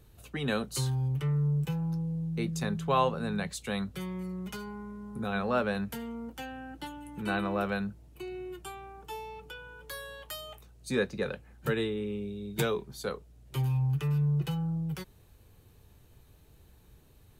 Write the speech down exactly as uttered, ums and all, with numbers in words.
three notes, eight, ten, twelve, and then the next string, nine, eleven, nine, eleven. Let's do that together. Ready, go. So.